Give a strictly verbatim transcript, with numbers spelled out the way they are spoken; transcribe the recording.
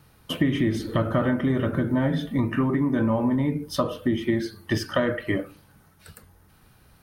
Subspecies are currently recognized, including the nominate subspecies described here.